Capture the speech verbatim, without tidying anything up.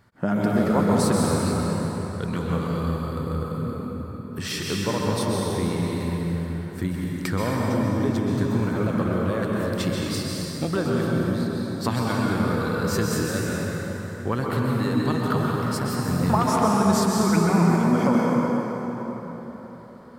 فهمت الفكرة؟ والصفة أنه البركة صور في في كرام يجب أن تكون على الأقل الولايات تشيز مو بلازم يفوز صح إنه عنده سلسلة ولكن البلد قوي أساسا ما أصلا من الأسبوع الماضي